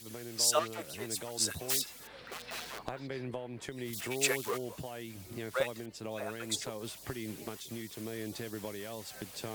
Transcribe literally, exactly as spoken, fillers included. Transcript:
I've been involved in a, in a golden point. I haven't been involved in too many draws or play, you know, five minutes at either end, so it was pretty much new to me and to everybody else. But um,